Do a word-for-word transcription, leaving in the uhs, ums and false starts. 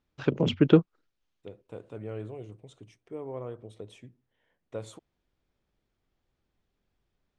réponse plutôt? Tu as bien raison et je pense que tu peux avoir la réponse là-dessus. Tu as